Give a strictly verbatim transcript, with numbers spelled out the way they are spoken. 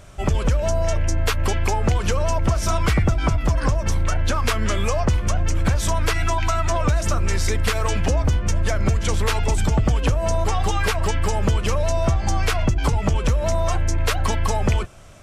Como yo, como yo, pues a mí me dan por loco, llámenme loco. Eso a mí no me molesta ni siquiera un poco. Y hay muchos locos como yo, como yo, como yo, como yo, como yo.